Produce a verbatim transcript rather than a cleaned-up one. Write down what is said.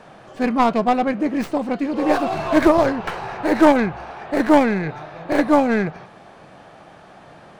Fermato, palla per De Cristofaro, tiro deviato e gol! E gol! E gol! E gol!